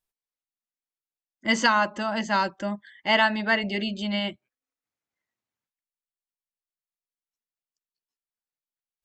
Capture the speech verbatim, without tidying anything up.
Esatto, esatto. Era, mi pare, di origine...